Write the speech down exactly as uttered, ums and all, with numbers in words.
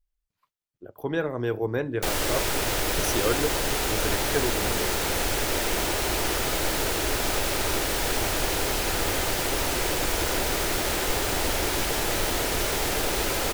La première armée romaine les rattrape à Fiesole, dont elle est très reconnaissante.